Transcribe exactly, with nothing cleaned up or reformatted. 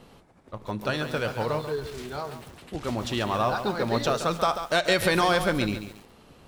Los containers te dejo, bro. Uh, qué mochilla me ha dado. Uh, qué mocha. Salta. Eh, F, no, F mini.